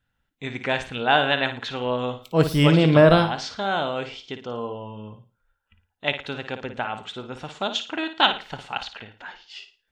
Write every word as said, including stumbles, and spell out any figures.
Ειδικά στην Ελλάδα δεν έχουμε, ξέρω εγώ. Όχι, είναι η μέρα. Το Πάσχα, όχι και το έκτο δεκαπέντε Αύγουστο. Δεν θα φας κρεατάκι, θα φας κρεατάκι.